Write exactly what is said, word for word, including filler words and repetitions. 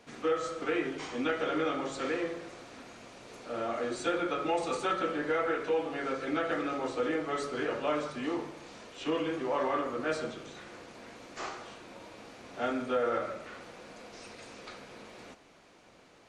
Verse three, إنك لمن المرسلين. Uh, I said that most assertively Gabriel told me that إنك من المرسلين, verse three, applies to you. Surely you are one of the messengers. And uh,